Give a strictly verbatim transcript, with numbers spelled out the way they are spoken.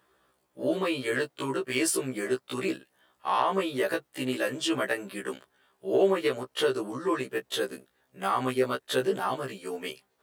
ஊமை எழுத்தொடு பேசும் எழுத்துரில் ஆமை யகத்தினில் அஞ்சு மடங்கிடும் ஓமய முற்றது உள்ளொளி பெற்றது நாமயமற்றது நாமறியோமே.